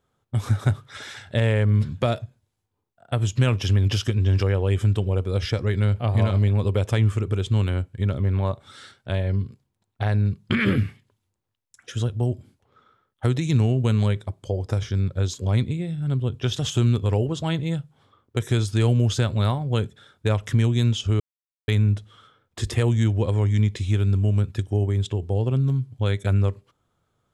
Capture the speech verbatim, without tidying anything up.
um, but I was more just mean just getting to enjoy your life and don't worry about this shit right now. Uh-huh. You know what I mean? Like, there'll be a time for it, but it's no now. You know what I mean? Like, um, and she was like, well, how do you know when like a politician is lying to you? And I'm like, just assume that they're always lying to you, because they almost certainly are. Like, they are chameleons who are trained to tell you whatever you need to hear in the moment to go away and stop bothering them. Like, and they're